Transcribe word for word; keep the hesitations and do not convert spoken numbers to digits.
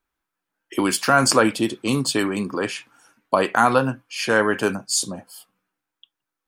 It was translated into English by Alan Sheridan Smith.